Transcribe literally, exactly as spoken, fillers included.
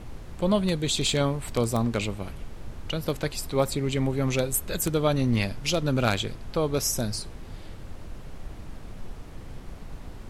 ponownie byście się w to zaangażowali. Często w takiej sytuacji ludzie mówią, że zdecydowanie nie, w żadnym razie, to bez sensu.